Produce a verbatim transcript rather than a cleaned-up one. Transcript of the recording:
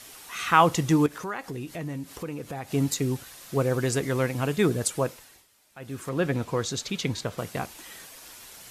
how to do it correctly and then putting it back into whatever it is that you're learning how to do. That's what I do for a living, of course, is teaching stuff like that.